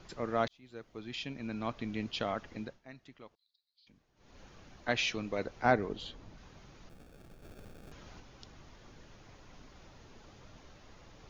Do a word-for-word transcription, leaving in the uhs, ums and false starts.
or rashis are positioned in the North Indian chart in the anti-clockwise direction, as shown by the arrows.